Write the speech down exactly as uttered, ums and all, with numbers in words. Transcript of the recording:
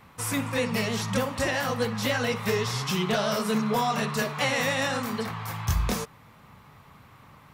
Soup finish, don't tell the jellyfish she doesn't want it to end.